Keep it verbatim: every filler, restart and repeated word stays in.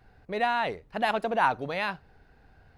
ไม่ได้ถ้าได้เขาจะมาด่ากูไหมอะ